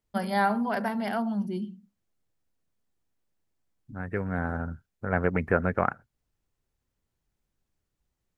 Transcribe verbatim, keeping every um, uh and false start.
Ở nhà ông gọi ba mẹ ông bằng gì? Nói chung là làm việc bình thường thôi các bạn.